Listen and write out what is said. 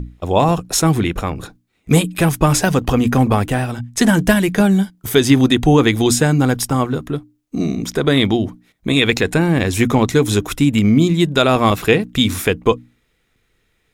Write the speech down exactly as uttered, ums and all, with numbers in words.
avoir sans vous les prendre. Mais quand vous pensez à votre premier compte bancaire, tu sais, dans le temps à l'école, là, vous faisiez vos dépôts avec vos scènes dans la petite enveloppe. Là. Hum, c'était bien beau. Mais avec le temps, ce vieux compte-là vous a coûté des milliers de dollars en frais, puis vous ne faites pas